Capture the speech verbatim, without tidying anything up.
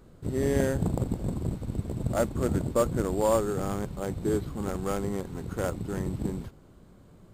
Here, I put a bucket of water on it like this when I'm running it and the crap drains into it.